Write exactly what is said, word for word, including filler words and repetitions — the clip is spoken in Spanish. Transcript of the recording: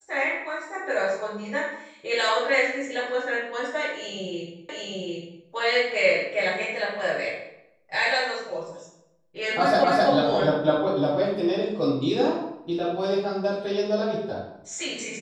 traer puesta, pero a escondida, y la otra es que sí la puedes traer puesta y, y puede que, que la gente la pueda ver. Hay las dos cosas. Y es Ah, o muy, sea, o muy sea, la, pu- común. la, la pu- la puedes tener escondida y la puedes andar trayendo a la vista. Sí, sí,